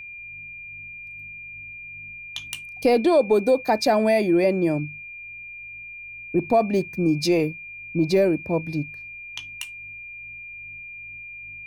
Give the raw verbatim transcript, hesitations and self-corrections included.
Kedu obodo kacha nwee uranium? Republic Niger, Niger Republic.